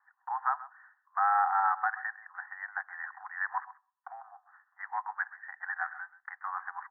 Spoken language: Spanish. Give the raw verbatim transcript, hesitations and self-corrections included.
esposa, va a aparecer en una serie en la que descubriremos cómo llegó a convertirse en el Alfred que todos hemos